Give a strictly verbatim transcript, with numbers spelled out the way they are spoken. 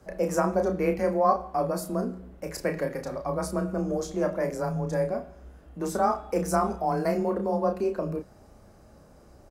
Exam का जो date है वो आप अगस्त मंथ एक्सपेक्ट करके चलो, अगस्त मंथ में मोस्टली आपका एग्ज़ाम हो जाएगा। दूसरा, एग्ज़ाम ऑनलाइन मोड में होगा कि कंप्यूटर